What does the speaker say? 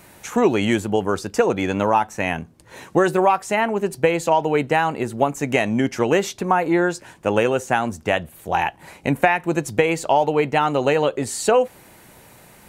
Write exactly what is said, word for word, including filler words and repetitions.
truly usable versatility than the Roxanne. Whereas the Roxanne with its bass all the way down is once again neutral-ish to my ears, the Layla sounds dead flat. In fact, with its bass all the way down, the Layla is so